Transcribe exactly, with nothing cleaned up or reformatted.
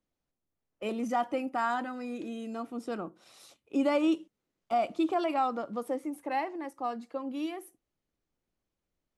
Eles já tentaram e, e não funcionou. E daí, o que que é legal? da- Você se inscreve na escola de cão-guias